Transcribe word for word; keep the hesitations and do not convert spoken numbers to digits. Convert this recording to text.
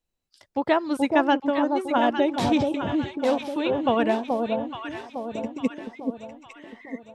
Porque a música estava tão animada que eu fui embora.